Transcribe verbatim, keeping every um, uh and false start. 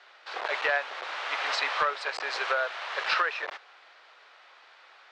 Again, you can see processes of um, attrition